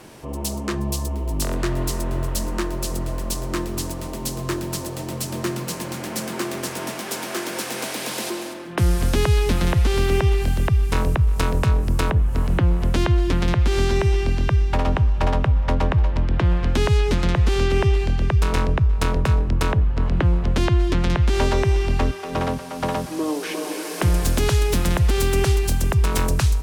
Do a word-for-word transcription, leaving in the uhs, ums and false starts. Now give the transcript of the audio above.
Motion.